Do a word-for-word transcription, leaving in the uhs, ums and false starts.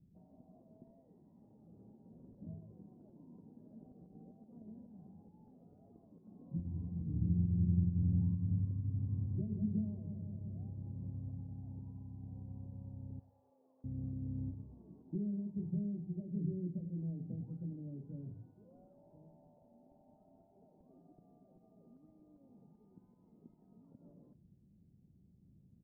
You guys are really fucking nice. Thanks for coming to our show.